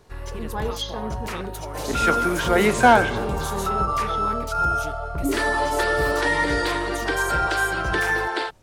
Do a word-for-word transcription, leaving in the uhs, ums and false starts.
Et surtout, soyez sages.